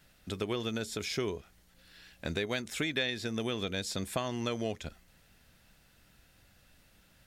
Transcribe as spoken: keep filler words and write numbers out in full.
to the wilderness of Shur. And they went three days in the wilderness and found no water.